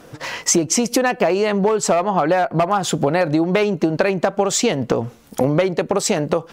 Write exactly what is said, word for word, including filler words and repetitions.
Si existe una caída en bolsa, vamos a hablar, vamos a suponer de un veinte, un treinta por ciento, un veinte por ciento,